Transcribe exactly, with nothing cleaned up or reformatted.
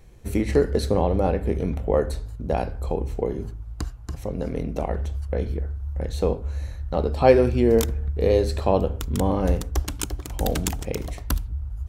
feature is going to automatically import that code for you from the main Dart right here, right? So now the title here is called My Home Page.